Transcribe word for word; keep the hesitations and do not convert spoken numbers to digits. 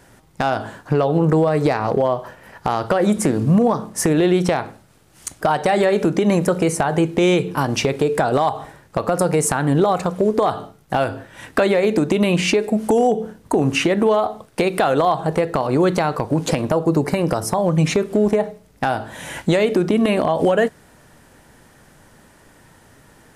à, lông đua giả và à, có ý chữ mua xử lý lý chả có cha giờ ý tụi tin hình cho cái xã thì tê ăn chia cái cả lo có có cho cái xã nữa lo cho cú tuổi ờ có giờ ý tụi tin hình chia cú cú cũng chia đua cái cả lo thế có yếu cha có cú chèn tao cú tụi khen có sau nên chia cú thế ờ giờ ý tụi tin hình ở ở đấy